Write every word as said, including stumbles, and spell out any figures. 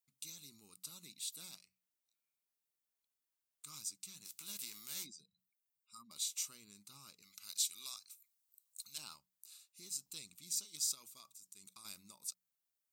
getting more done each day. Guys, again, it's bloody amazing how much training and diet impacts your life. Now, here's the thing. If you set yourself up to think, I am not